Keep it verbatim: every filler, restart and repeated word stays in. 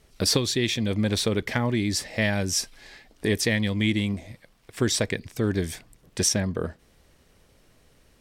Association of Minnesota Counties has its annual meeting first, second, third of December.